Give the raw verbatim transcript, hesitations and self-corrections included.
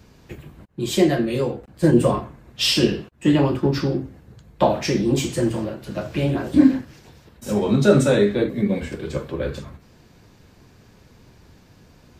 你现在没有症状，是椎间盘突出导致引起症状的这个边缘的状态。我们站在一个运动学的角度来讲，